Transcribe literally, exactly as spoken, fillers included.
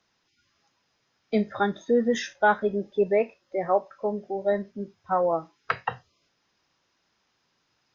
Im französischsprachigen Quebec der Hauptkonkurrenten Power.